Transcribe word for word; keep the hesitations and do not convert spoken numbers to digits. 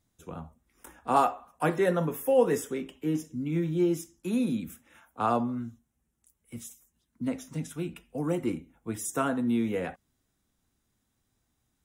as well. Uh, idea number four this week is New Year's Eve. Um, it's next, next week already. We're starting a new year.